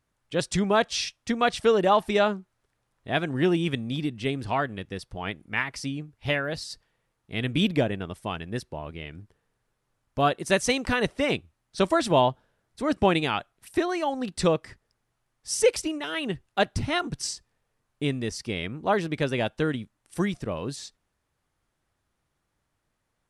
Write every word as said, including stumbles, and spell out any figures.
Just too much, too much Philadelphia. They haven't really even needed James Harden at this point. Maxey, Harris, and Embiid got in on the fun in this ball game. But it's that same kind of thing. So first of all, it's worth pointing out, Philly only took sixty-nine attempts in this game, largely because they got thirty free throws.